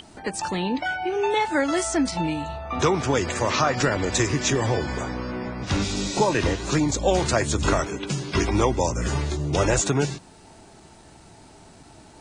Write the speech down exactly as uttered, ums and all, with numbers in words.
that's cleaned. You never listen to me. Don't wait for Hydrama to hit your home. Qualinet cleans all types of carpet with no bother. One estimate?